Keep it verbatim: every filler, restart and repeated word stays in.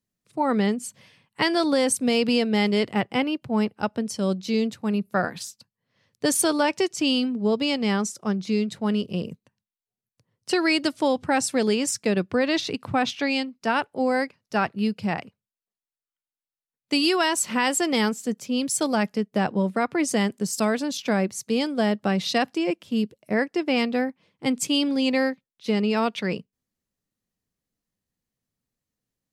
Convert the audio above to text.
performance, and the list may be amended at any point up until June twenty-first. The selected team will be announced on June twenty-eighth. To read the full press release, go to british equestrian dot org dot U K. The U S has announced the team selected that will represent the Stars and Stripes, being led by Chef d'Equipe Eric Devander and team leader Jenny Autry.